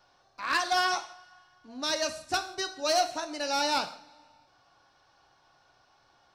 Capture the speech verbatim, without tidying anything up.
على ما يستنبط ويفهم من الآيات.